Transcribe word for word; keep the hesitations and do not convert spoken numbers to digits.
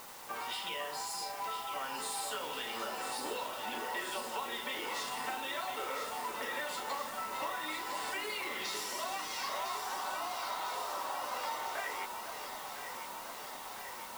Yes, on so many levels. One is a funny beast, and the other is a funny beast. Hey.